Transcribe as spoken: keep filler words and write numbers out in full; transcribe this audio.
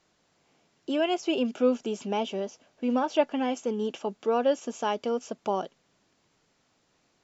even as we improve these measures we must recognise the need for broader societal support